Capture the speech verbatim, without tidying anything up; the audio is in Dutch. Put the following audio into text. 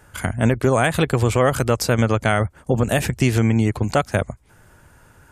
En ik wil eigenlijk ervoor zorgen dat zij met elkaar op een effectieve manier contact hebben.